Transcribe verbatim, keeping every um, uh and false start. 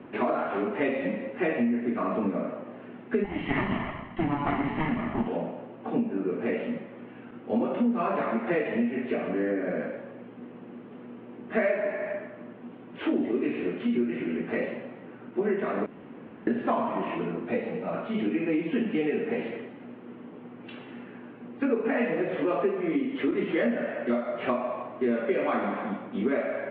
调打这个拍琴，拍琴是非常重要的。根据想法，对方发挥三法不同，控制这个拍琴。我们通常讲的拍琴是讲的拍子触球的时候，击球的时候的拍琴，不是讲的上去的时候的拍琴啊，击球的那一瞬间的拍琴。这个拍琴除了根据球的旋转要调呃变化以以外，